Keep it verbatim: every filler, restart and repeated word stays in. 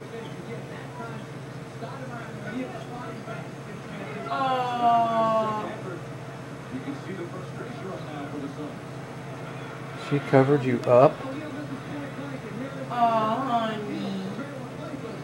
She covered you up?